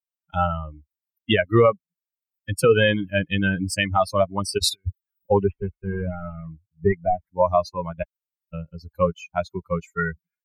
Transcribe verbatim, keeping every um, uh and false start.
Um, yeah, grew up until then in, a, in the same household. I have one sister, older sister, um, big basketball household. My dad uh, as a coach, high school coach for